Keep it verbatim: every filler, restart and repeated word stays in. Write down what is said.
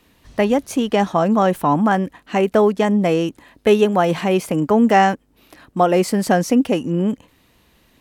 第一次嘅海外訪問係到印尼，被認為係成功嘅。莫里遜上星期五